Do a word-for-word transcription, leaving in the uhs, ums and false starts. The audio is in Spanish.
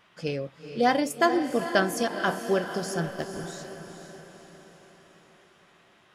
Geo le ha restado importancia a Puerto Santa Cruz.